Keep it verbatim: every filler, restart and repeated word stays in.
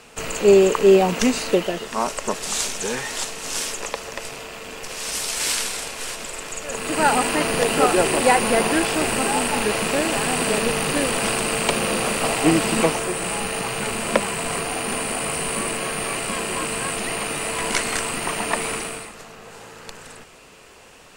Et, et en plus, je fais pas. Ah, tant pis. Tu vois, en fait, il y, y a deux choses quand on dit le feu, hein, il y a le feu. Oui, qui passe.